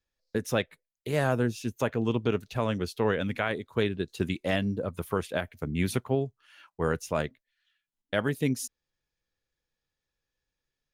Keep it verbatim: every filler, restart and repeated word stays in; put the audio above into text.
it's like, yeah, there's just like a little bit of telling of a story. And the guy equated it to the end of the first act of a musical, where it's like everything's